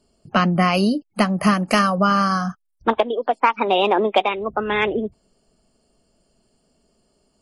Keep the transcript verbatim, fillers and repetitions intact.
ปานใดดังทานกล่าวว่ามันก็มีอุปสรรคหั่นแหละเนาะมันก็ด้านงบประมาณอีก